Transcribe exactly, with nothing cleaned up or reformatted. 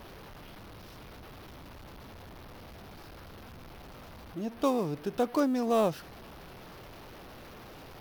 не то ты такой милашка.